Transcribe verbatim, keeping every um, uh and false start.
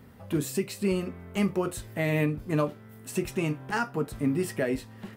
to sixteen inputs and, you know, sixteen outputs in this case,